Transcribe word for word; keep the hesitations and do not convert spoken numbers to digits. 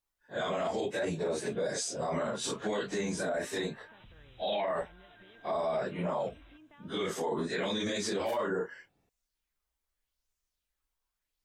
And I'm going to hope that he does the best. And I'm going to support things that I think are, uh, you know, good for it. It only makes it harder